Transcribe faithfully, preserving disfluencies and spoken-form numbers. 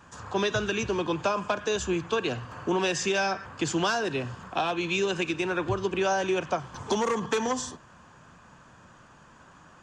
cometan delitos, me contaban parte de sus historias. Uno me decía que su madre ha vivido desde que tiene recuerdo privada de libertad. ¿Cómo rompemos